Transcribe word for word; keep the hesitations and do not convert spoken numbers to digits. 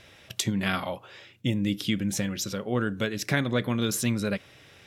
to now in the Cuban sandwich that I ordered. But it's kind of like one of those things that I